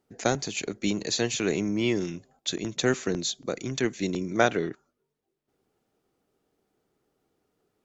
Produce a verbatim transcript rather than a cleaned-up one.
The advantage of being essentially immune to interference by intervening matter.